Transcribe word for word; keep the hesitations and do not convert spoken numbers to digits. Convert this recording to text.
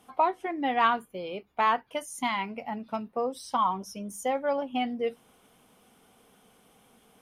Apart from Marathi, Phadke sang and composed songs in several Hindi